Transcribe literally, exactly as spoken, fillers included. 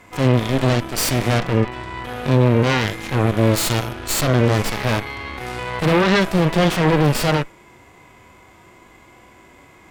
things you'd like to see happen in your life over these uh, summer months ahead. You know, we're here at the Intentional Living Center